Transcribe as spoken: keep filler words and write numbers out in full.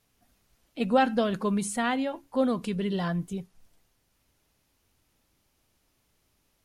E guardò il commissario con occhi brillanti.